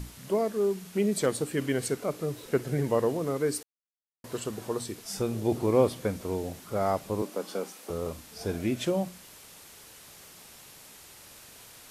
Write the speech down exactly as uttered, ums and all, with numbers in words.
Doar inițial să fie bine setată pentru limba română, în rest, ușor de folosit. Sunt bucuros pentru că a apărut acest serviciu.